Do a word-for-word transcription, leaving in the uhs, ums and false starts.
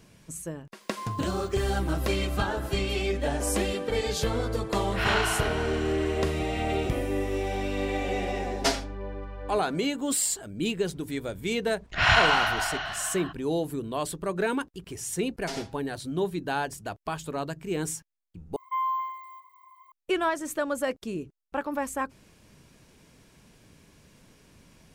Programa Viva a Vida, sempre junto com você. Olá, amigos, amigas do Viva a Vida. Olá, você que sempre ouve o nosso programa e que sempre acompanha as novidades da Pastoral da Criança. Que bom. E nós estamos aqui para conversar